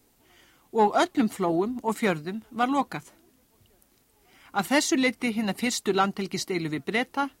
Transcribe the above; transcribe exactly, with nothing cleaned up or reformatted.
og öllum flóum og fjörðum var lokað. Að þessu leiddi hina fyrstu landhelgisdeilu við Breta